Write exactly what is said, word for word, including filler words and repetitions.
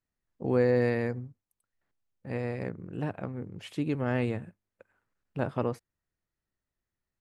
و آه، لا مش تيجي معايا. لا خلاص.